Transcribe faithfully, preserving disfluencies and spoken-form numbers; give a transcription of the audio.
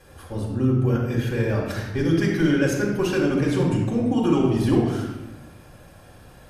francebleu point F R. Et notez que la semaine prochaine, à l'occasion du concours de l'Eurovision,